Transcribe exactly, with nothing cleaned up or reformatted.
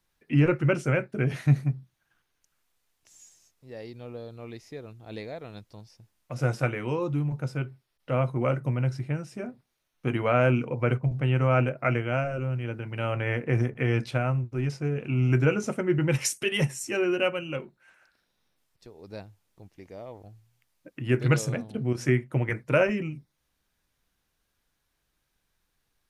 Y era el primer semestre. Y ahí no lo, no lo hicieron, alegaron entonces. O sea, se alegó, tuvimos que hacer trabajo igual con menos exigencia, pero igual varios compañeros ale- alegaron y la terminaron e- e- e- echando. Y ese, literal, esa fue mi primera experiencia de drama en la U. Chuta, complicado, po. Y el primer semestre, Pero, pues sí, como que entré y